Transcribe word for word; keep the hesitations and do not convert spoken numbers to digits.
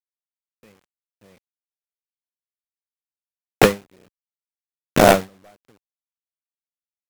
Sim, sim. Entendi. É, não bate.